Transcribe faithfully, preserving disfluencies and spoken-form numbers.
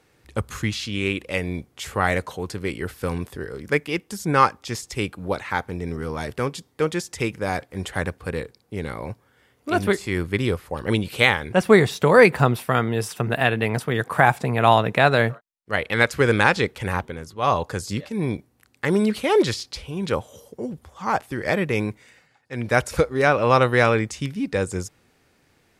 appreciate and try to cultivate your film through. Like, it does not just take what happened in real life. Don't don't just take that and try to put it, you know, well, into where, video form. I mean, you can. That's where your story comes from, is from the editing. That's where you're crafting it all together. Right, and that's where the magic can happen as well, because you yeah. can, I mean, you can just change a whole plot through editing, and that's what real, a lot of reality T V does, is